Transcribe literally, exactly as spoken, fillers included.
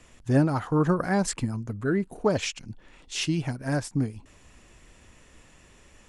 Then I heard her ask him the very question she had asked me.